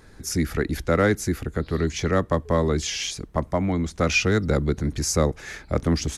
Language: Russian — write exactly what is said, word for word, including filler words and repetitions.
цифра. И вторая цифра, которая вчера попалась, по- по-моему, Старшед, да, об этом писал, о том, что